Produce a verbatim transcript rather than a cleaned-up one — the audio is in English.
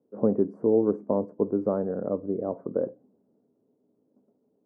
appointed sole responsible designer of the alphabet.